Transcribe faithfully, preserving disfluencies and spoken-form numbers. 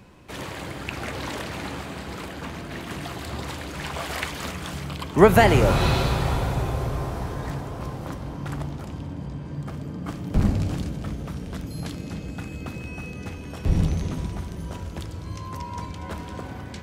Revelio.